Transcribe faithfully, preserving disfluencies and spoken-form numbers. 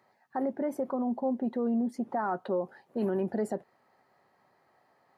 Alle prese con un compito inusitato in un'impresa